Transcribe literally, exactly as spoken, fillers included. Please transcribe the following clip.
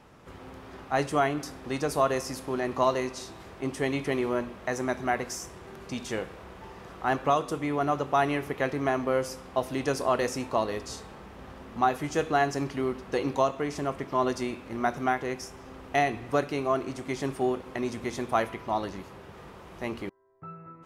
I joined Lita Swart S C School and College in twenty twenty-one as a mathematics teacher. I am proud to be one of the pioneer faculty members of Lita Swart S C College. My future plans include the incorporation of technology in mathematics and working on Education four and Education five technology. Thank you.